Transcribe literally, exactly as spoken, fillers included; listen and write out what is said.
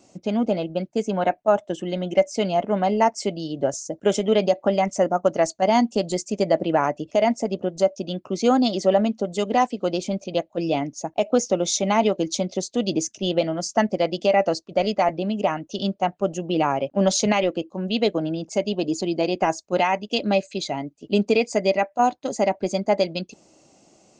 contenute nel ventesimo rapporto sulle migrazioni a Roma e Lazio di I D O S, procedure di accoglienza poco trasparenti e gestite da privati, carenza di progetti di inclusione, isolamento geografico dei centri di accoglienza. È questo lo scenario che il centro studi descrive nonostante la dichiarata ospitalità dei migranti in tempo giubilare, uno scenario che convive con iniziative di solidarietà sporadiche ma efficienti. L'interezza del rapporto sarà presentata il venti